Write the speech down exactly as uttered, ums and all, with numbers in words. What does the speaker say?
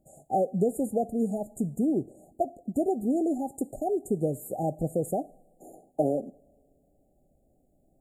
Uh, this is what we have to do. But did it really have to come to this, uh, Professor? Uh,